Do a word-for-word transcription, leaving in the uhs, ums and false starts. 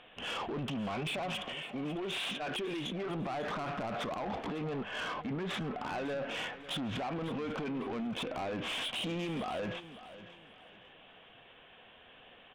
Und die Mannschaft muss natürlich ihren Beitrag dazu auch bringen. Die müssen alle zusammenrücken und als Team, als